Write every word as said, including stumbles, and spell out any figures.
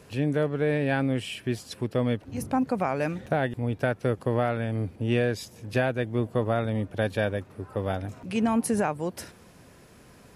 Dzień dobry, Janusz Świst z Hutomy. Jest pan kowalem? Tak, mój tato kowalem jest, dziadek był kowalem i pradziadek był kowalem. Ginący zawód.